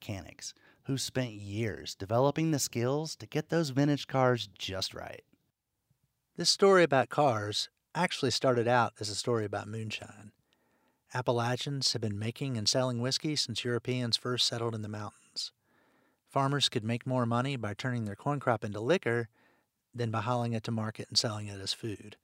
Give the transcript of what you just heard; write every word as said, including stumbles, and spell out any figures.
mechanics who spent years developing the skills to get those vintage cars just right. This story about cars actually started out as a story about moonshine. Appalachians have been making and selling whiskey since Europeans first settled in the mountains. Farmers could make more money by turning their corn crop into liquor than by hauling it to market and selling it as food.